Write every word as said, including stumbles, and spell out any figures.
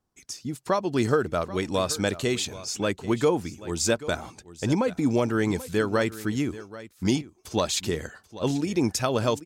You've probably heard about weight loss medications like Wegovy or Zepbound, and you might be wondering if they're right for you. Meet PlushCare, a leading telehealth